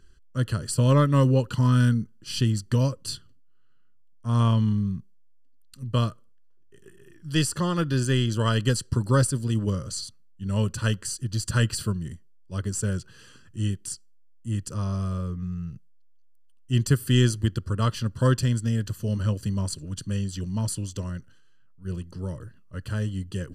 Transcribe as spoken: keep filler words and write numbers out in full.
Okay, so I don't know what kind she's got, um, but this kind of disease, right, it gets progressively worse. You know, it takes, it just takes from you. Like it says, it, it um, interferes with the production of proteins needed to form healthy muscle, which means your muscles don't really grow. Okay, you get